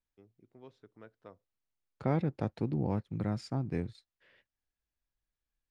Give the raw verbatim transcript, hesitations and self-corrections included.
E com você, como é que tá? Cara, tá tudo ótimo, graças a Deus.